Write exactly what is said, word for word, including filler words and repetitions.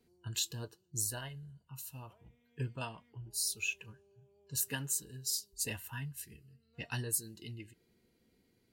anstatt seine Erfahrung über uns zu stülpen. Das Ganze ist sehr feinfühlig. Wir alle sind individuell.